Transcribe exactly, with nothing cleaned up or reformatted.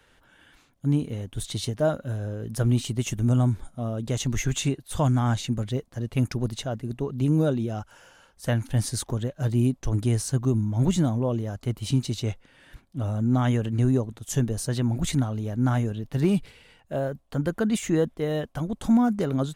아니 두스치체다 잠니치데 추드멜람 야친 부슈치 초나 심버제 다리 탱 투보디 차디도 딩웰이야 샌프란시스코레 아리 동게서구 망구지나로리아 대디신치체 나요 뉴욕도 춘베 사제 망구치나리아 나요 들이 단다까지 쉬었대 당고 토마델 가서